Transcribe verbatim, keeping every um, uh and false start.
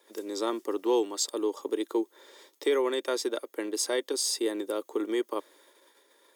د نظام پر دوو مسألو خبرې کوو. تېره اونۍ تاسې د اپنډیسایټس یعنې د کولمې په